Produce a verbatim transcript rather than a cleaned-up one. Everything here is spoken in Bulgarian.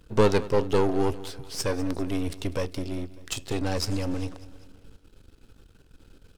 бъде по-дълго от седем години в Тибет или четиринайсет, няма никакво.